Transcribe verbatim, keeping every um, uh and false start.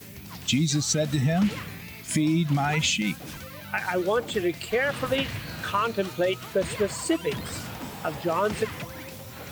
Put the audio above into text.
Jesus said to him, "Feed my sheep." I, I want you to carefully contemplate the specifics of John's